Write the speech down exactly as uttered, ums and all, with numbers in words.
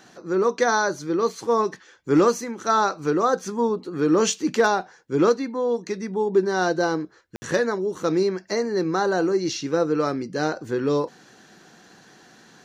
ולא כעס, ולא שחוק, ולא שמחה, ולא עצבות, ולא שתיקה, ולא דיבור כדיבור בני האדם. וכן אמרו חכמים, אין למעלה לא ישיבה ולא עמידה ולא